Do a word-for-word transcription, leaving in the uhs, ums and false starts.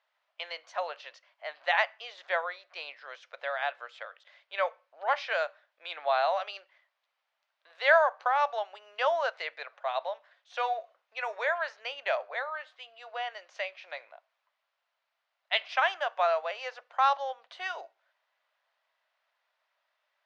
in intelligence, and that is very dangerous with their adversaries. You know, Russia, meanwhile, I mean, they're a problem. We know that they've been a problem. So, you know, where is NATO? Where is the U N in sanctioning them? And China, by the way, is a problem too.